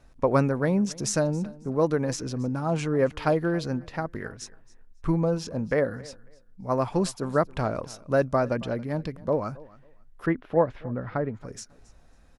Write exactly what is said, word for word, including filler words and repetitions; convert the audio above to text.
But when the rains descend, the wilderness is a menagerie of tigers and tapirs, pumas and bears, while a host of reptiles, led by the gigantic boa, creep forth from their hiding places.